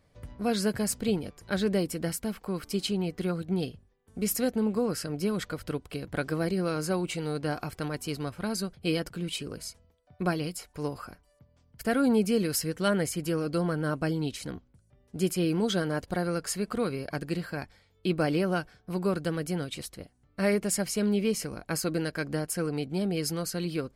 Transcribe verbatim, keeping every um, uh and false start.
«Ваш заказ принят. Ожидайте доставку в течение трех дней». Бесцветным голосом девушка в трубке проговорила заученную до автоматизма фразу и отключилась. Болеть плохо. Вторую неделю Светлана сидела дома на больничном. Детей и мужа она отправила к свекрови от греха и болела в гордом одиночестве. А это совсем не весело, особенно когда целыми днями из носа льет,